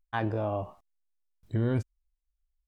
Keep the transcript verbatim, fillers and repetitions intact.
Ago. Earth.